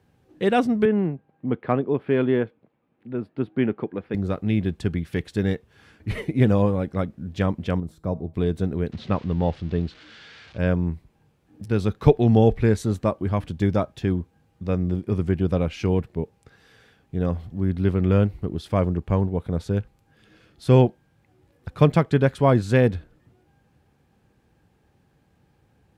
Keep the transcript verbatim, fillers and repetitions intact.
It hasn't been mechanical failure. There's there's been a couple of things that needed to be fixed in it, you know, like like jam, jamming scalpel blades into it and snapping them off and things. Um, there's a couple more places that we have to do that to than the other video that I showed, but you know, we'd live and learn. It was five hundred pounds, what can I say? So I contacted X Y Z